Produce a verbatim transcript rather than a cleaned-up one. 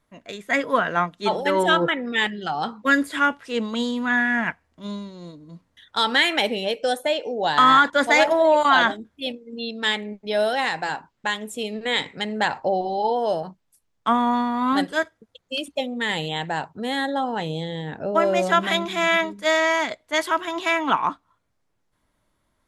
ไอ้ไส้อั่วลองกิอ๋ออ้วนนดูชอบมันๆเหรออ้วนชอบครีมมี่มากอืมอ๋อไม่หมายถึงไอ้ตัวไส้อั่วอ๋ออะตัวไส้อั่เพราะว่าไส้วอั่วบางทีมันมีมันเยอะอะแบบบางชิ้นน่ะมันแบบโอ้อ๋อเหมือนก็ที่เชียงใหม่อ่ะแบบไม่อร่อยอ่ะเอออ้วนไม่ชอบแมัน ห้งๆเจ๊เจ๊ชอบแห้งๆเหรอ